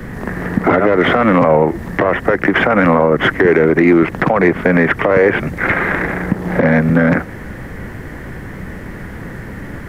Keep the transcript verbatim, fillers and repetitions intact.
I got a son-in-law, prospective son-in-law that's scared of it. He was twentieth in his class, and, and uh,